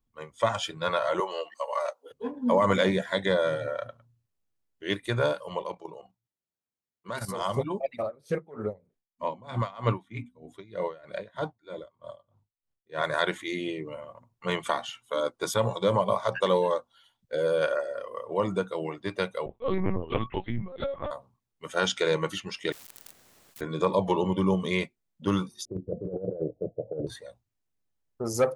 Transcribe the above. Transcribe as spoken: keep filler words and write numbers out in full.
ما ينفعش ان انا الومهم او او اعمل اي حاجه غير كده. هم الاب والام بس مهما عملوا، الخير كله. اه مهما عملوا فيك او فيا او يعني اي حد، لا لا ما يعني عارف ايه، ما, ما ينفعش. فالتسامح ده معناه حتى لو آه والدك او والدتك او منهم غلطوا فيه، لا ما ما فيهاش كلام، ما فيش مشكله، لان ده الاب والام دول لهم ايه، دول استمتاع خالص يعني. بالظبط.